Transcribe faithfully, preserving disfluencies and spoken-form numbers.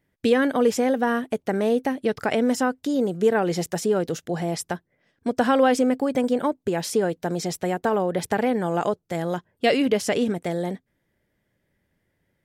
Pian oli selvää, että meitä, jotka emme saa kiinni virallisesta sijoituspuheesta, mutta haluaisimme kuitenkin oppia sijoittamisesta ja taloudesta rennolla otteella ja yhdessä ihmetellen,